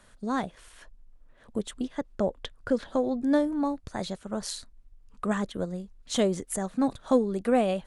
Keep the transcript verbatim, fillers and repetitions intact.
Life, which we had thought could hold no more pleasure for us, gradually shows itself not wholly grey,